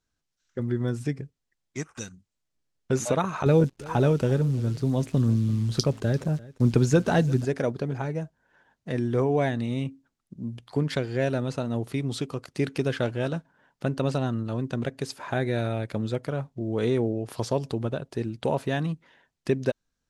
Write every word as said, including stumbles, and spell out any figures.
كان بيمزجها. جدا. لا الصراحة حلاوة حلاوة أغاني أم كلثوم أصلا والموسيقى بتاعتها، وأنت بالذات قاعد بتذاكر أو بتعمل حاجة، اللي هو يعني إيه، بتكون شغالة مثلا أو في موسيقى كتير كده شغالة. فأنت مثلا لو أنت مركز في حاجة كمذاكرة وإيه وفصلت وبدأت تقف يعني، تبدأ